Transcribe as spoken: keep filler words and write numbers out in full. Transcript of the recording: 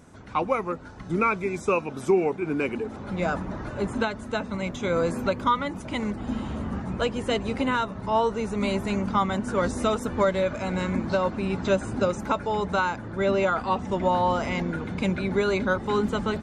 However, do not get yourself absorbed in the negative. Yeah, it's that's definitely true. Is the comments can, like you said, you can have all these amazing comments who are so supportive, and then there'll be just those couple that really are off the wall and can be really hurtful and stuff like that.